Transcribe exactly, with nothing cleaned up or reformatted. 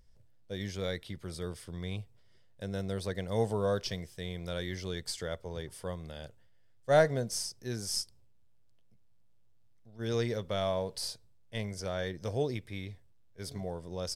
that usually I keep reserved for me. And then there's like an overarching theme that I usually extrapolate from that. Fragments is really about anxiety. The whole E P is more or less